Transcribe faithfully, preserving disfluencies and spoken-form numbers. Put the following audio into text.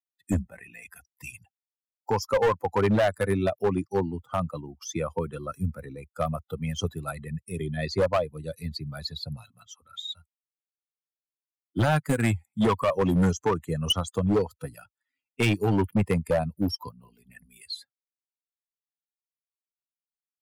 ympärileikattiin. Koska orpokodin lääkärillä oli ollut hankaluuksia hoidella ympärileikkaamattomien sotilaiden erinäisiä vaivoja ensimmäisessä maailmansodassa. Lääkäri, joka oli myös poikien osaston johtaja, ei ollut mitenkään uskonnollinen mies.